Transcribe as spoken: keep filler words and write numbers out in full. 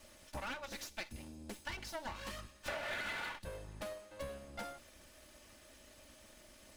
What I was expecting. Thanks a lot.